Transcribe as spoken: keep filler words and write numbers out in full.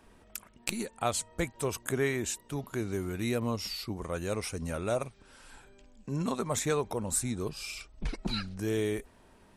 ¿Qué aspectos crees tú que deberíamos subrayar o señalar, no demasiado conocidos, de